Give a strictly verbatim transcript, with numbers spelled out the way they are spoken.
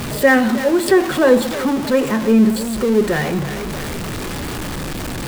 They are also closed promptly at the end of the school day.